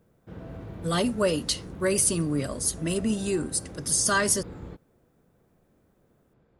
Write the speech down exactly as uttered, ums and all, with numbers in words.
Lightweight racing wheels may be used, but the sizes